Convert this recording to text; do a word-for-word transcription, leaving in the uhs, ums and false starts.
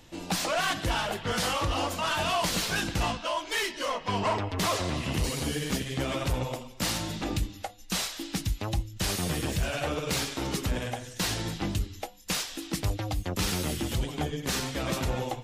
But I got a girl of my own. This dog don't need your phone. Yo, nigga,